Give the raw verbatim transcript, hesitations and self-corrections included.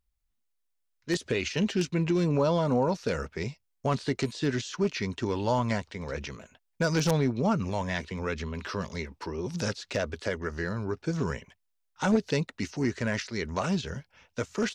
This patient, who's been doing well on oral therapy, wants to consider switching to a long-acting regimen. Now, there's only one long-acting regimen currently approved, that's cabotegravir and rilpivirine. I would think before you can actually advise her, the first